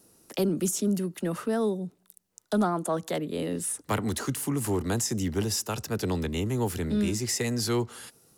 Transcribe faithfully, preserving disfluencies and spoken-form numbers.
En misschien doe ik nog wel een aantal carrières. Maar het moet goed voelen voor mensen die willen starten met een onderneming of erin mm. bezig zijn. Zo.